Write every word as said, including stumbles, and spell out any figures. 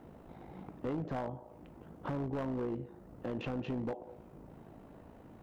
Aintown, Han Guangwei, and Chan Chin Bock.